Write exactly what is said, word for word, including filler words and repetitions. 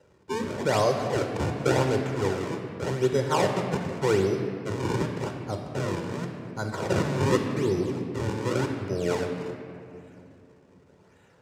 These cells form a tube, and with the help of the spray of and the tube